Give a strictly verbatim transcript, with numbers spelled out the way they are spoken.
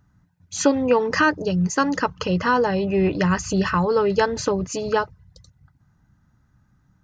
信用卡迎新及其他禮遇也是考慮因素之一